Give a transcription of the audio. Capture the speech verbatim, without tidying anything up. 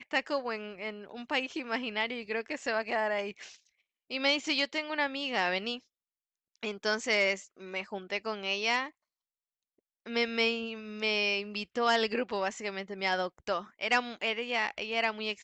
Está como en, en un país imaginario y creo que se va a quedar ahí. Y me dice, yo tengo una amiga, vení. Entonces me junté con ella, me, me, me invitó al grupo, básicamente me adoptó. Era, mu- era ella, ella era muy